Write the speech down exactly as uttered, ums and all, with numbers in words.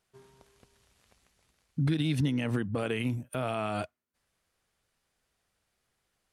Good evening, everybody. Uh,